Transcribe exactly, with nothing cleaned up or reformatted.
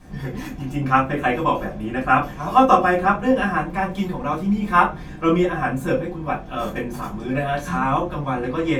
จริงๆครับใครๆก็บอกแบบนี้นะครับข้อต่อไปครับเรื่องอาหารการกินของเราที่นี่ครับเรามีอาหารเสิร์ฟให้คุณวัดเอ่อเป็นสามมื้อนะฮะเช้ากลางวันแล้วก็เย็น